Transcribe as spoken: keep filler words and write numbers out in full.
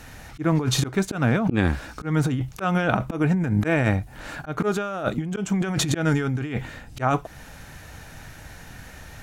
이런 걸 지적했잖아요. 네. 그러면서 입당을 압박을 했는데 그러자 윤 전 총장을 지지하는 의원들이 야